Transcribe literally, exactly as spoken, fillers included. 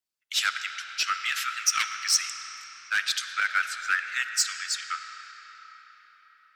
Ich habe dem Tod schon mehrfach ins Auge gesehen. Leite Tuchberg also seinen Heldenstories über.